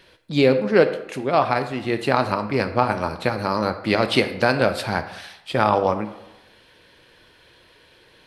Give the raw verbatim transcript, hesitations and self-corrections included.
也不是，主要还是一些家常便饭了，家常的比较简单的菜，像我们